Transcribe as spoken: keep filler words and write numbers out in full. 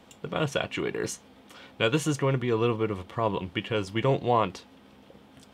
the mouse actuators. Now this is going to be a little bit of a problem because we don't want